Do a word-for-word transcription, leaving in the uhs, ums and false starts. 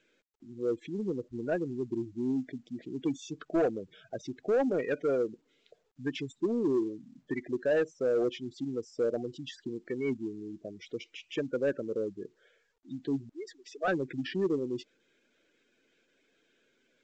в фильме напоминали мне друзей каких-то, ну, то есть ситкомы. А ситкомы — это зачастую перекликается очень сильно с романтическими комедиями, там, что, чем-то в этом роде. И то есть здесь максимально клишированный.